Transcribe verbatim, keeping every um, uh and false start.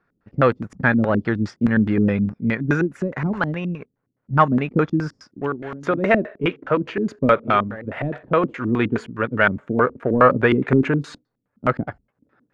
coach, it's kind of like you're just interviewing. You know, does it say how many how many coaches were? were so they had eight coaches, but um, the head coach really just went around four four of the eight coaches. Okay.